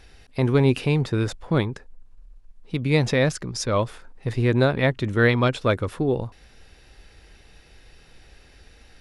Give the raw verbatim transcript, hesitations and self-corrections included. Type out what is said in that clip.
And when he came to this point, he began to ask himself if he had not acted very much like a fool.